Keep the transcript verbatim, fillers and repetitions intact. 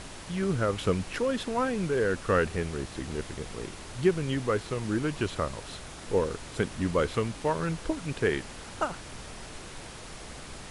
"You have some choice wine there," cried Henry significantly, "given you by some religious house, or sent you by some foreign potentate. Ha!"